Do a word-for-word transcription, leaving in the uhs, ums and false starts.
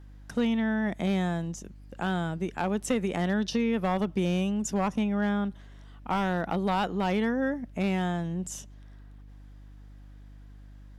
cleaner, and uh, the I would say the energy of all the beings walking around are a lot lighter, and